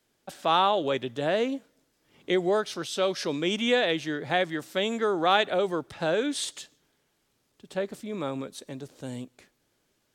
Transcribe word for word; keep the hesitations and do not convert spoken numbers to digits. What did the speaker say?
file away today. It works for social media as you have your finger right over post, to take a few moments and to think,